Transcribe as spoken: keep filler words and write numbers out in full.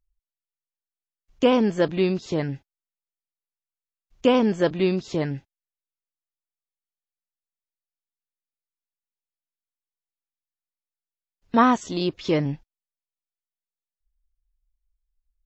Gänseblümchen, Gänseblümchen. Maßliebchen,